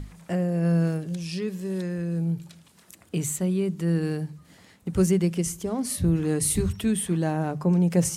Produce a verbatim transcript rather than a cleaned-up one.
Euh, je veux essayer de, de poser des questions, sur, surtout sur la communication